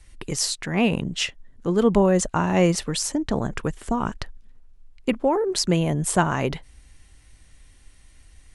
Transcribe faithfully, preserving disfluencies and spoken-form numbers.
is strange. The little boy's eyes were scintillant with thought. It warms me inside.